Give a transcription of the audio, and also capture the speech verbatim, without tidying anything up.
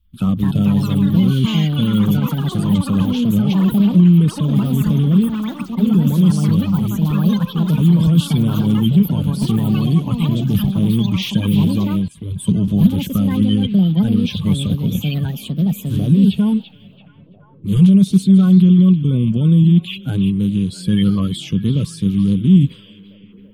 قبل‌تر از زمانش هزار و نهصد و هشتاد و هشت این مثال قوی تری، ولی ولی عنوان سینمایی اگه میخوایم سینمایی بگیم آره سینمایی آکیلا بهترین بیشترین نظام اینفلوئنس رو اووردش بر روی انیمیشن های سایکودلیک، ولی کم نیان جنسیس ایوانگلیون به عنوان یک انیمه سریالایز شده و سریالی